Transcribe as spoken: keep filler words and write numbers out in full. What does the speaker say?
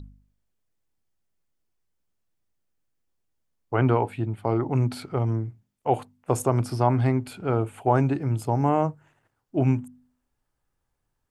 Freunde auf jeden Fall und, ähm, auch was damit zusammenhängt, äh, Freunde im Sommer, um